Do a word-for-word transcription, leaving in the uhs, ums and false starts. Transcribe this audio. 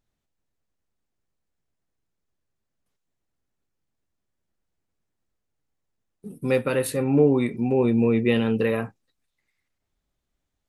Me parece muy, muy, muy bien, Andrea.